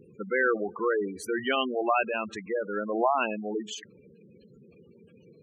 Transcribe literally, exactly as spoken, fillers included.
The bear will graze, their young will lie down together, and the lion will eat